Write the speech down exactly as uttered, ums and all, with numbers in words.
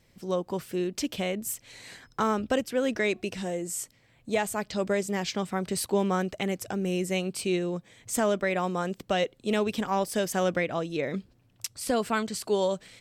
local food to kids. Um, but it's really great because, yes, October is National Farm to School Month, and it's amazing to celebrate all month. But, you know, we can also celebrate all year. So Farm to School